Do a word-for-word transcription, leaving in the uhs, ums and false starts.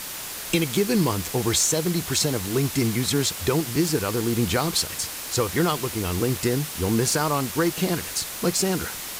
In a given month, over seventy percent of LinkedIn users don't visit other leading job sites. So if you're not looking on LinkedIn, you'll miss out on great candidates like Sandra.